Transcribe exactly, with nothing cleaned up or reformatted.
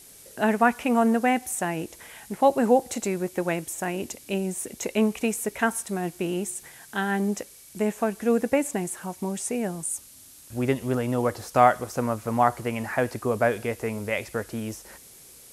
are working on the website. And what we hope to do with the website is to increase the customer base and therefore grow the business, have more sales. We didn't really know where to start with some of the marketing and how to go about getting the expertise.